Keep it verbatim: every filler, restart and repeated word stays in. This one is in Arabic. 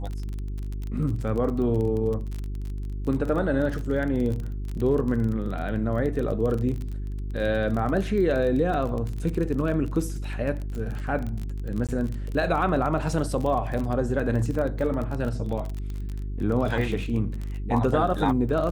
ممثل. فبرضو كنت اتمنى ان انا اشوف له يعني دور من من نوعيه الادوار دي. آه، ما عملش ليها فكره ان هو يعمل قصه حياه حد مثلا، لا ده عمل عمل حسن الصباح. يا نهار ازرق، ده انا نسيت اتكلم عن حسن الصباح اللي هو الحشاشين. انت تعرف ان ده